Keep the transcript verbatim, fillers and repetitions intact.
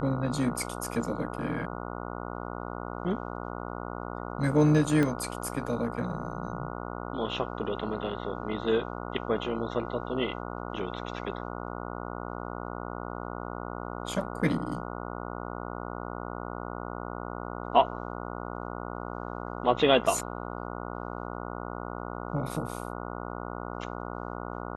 無言で銃突きつけただけ。ん無言で銃を突きつけただけなの。もうシャックルを止めたやつを水いっぱい注文された後に銃を突きつけた。シャックリーあ間違えた。